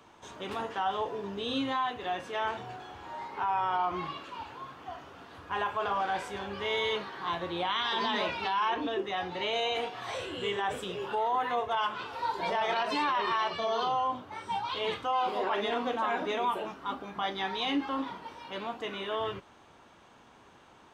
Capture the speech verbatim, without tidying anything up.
Hemos estado unidas gracias a, a la colaboración de Adriana, de Carlos, de Andrés, de la psicóloga. O sea, gracias a, a todos estos compañeros que nos dieron acompañamiento, hemos tenido